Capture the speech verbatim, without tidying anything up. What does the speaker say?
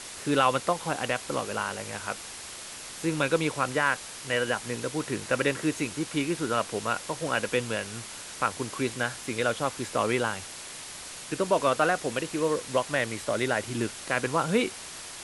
คือเรามันต้องคอยอะแดปตลอดเวลาอะไรเงี้ยครับซึ่งมันก็มีความยากในระดับหนึ่งถ้าพูดถึงแต่ประเด็นคือสิ่งที่พีคที่สุดสำหรับผมอะก็คงอาจจะเป็นเหมือนฝั่งคุณคริสนะสิ่งที่เราชอบคือสตอรี่ไลน์คือต้องบอกก่อนตอนแรกผมไม่ได้คิดว่า Rockman มีสตอรี่ไลน์ที่ลึกกลายเป็นว่าเฮ้ย